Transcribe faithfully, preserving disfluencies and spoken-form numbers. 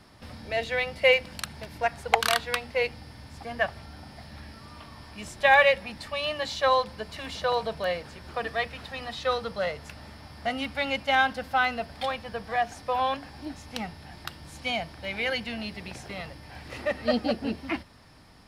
measuring tape, flexible measuring tape. Stand up. You start it between the shoulder, the two shoulder blades. You put it right between the shoulder blades. Then you bring it down to find the point of the breastbone. Stand. Stand. They really do need to be standing.